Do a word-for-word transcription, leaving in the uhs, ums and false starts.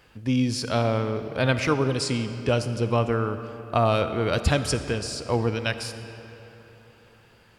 These, uh, and I'm sure we're going to see dozens of other uh, attempts at this over the next